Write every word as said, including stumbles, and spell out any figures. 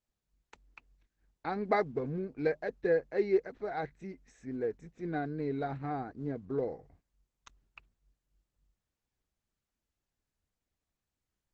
Aŋgba gbemu le ete eye eƒe ati si le titina nɛ la hã nye blɔ.